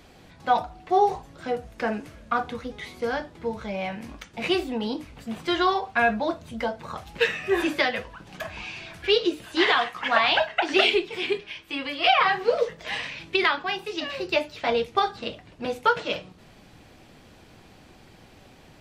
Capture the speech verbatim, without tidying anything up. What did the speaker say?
Donc pour comme entourer tout ça, pour euh, résumer, tu dis toujours un beau petit gars propre. C'est ça le mot. Puis ici dans le coin, j'ai écrit, c'est vrai à vous. Puis dans le coin ici, j'ai écrit qu'est-ce qu'il fallait pas qu'il y ait. Mais c'est pas que